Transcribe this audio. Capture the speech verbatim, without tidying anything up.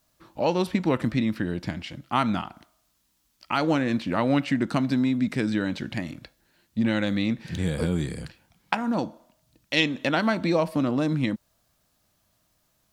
All those people are competing for your attention. I'm not. I want to. Enter- I want you to come to me because you're entertained. You know what I mean? Yeah, hell yeah. I don't know. And and I might be off on a limb here.